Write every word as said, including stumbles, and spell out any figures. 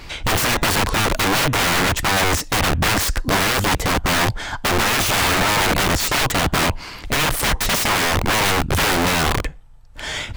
Examples include a red-bar, which means in a brisk, lively tempo, a leisure, meaning in a slow tempo, and fortissimo, meaning very loud.